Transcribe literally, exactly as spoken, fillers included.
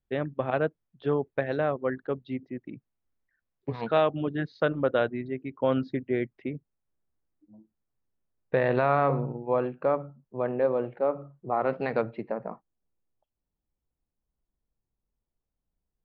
हैं, भारत जो पहला वर्ल्ड कप जीती थी हम्म, उसका आप मुझे सन बता दीजिए कि कौन सी डेट थी। पहला world cup, one day world cup Bharat ने कब जीता था?